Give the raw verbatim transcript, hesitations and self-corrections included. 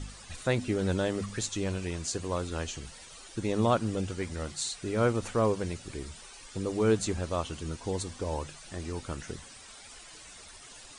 I thank you in the name of Christianity and civilization, for the enlightenment of ignorance, the overthrow of iniquity, and the words you have uttered in the cause of God and your country.